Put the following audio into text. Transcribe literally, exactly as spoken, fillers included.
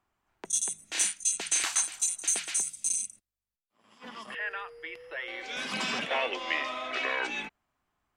Cannot be saved. Follow me.